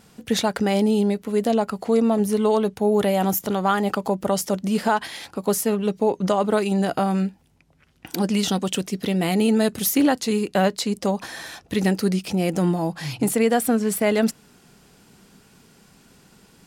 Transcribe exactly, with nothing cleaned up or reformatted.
prišla k meni in mi je povedala, kako imam zelo lepo urejeno stanovanje, kako prostor diha, kako se lepo, dobro in um, odlično počuti pri meni in me je prosila, če, če to pridem tudi k njej domov. In seveda sem z veseljem